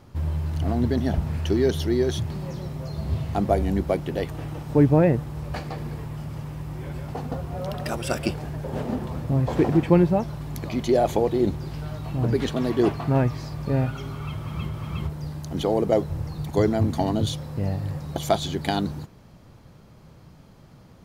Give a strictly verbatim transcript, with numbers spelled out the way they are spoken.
How long have you been here? Two years, three years? I'm buying a new bike today. What are you buying? Kawasaki. Nice. Which one is that? A G T R fourteen. Nice. The biggest one they do. Nice, yeah. And it's all about going around corners, yeah, as fast as you can.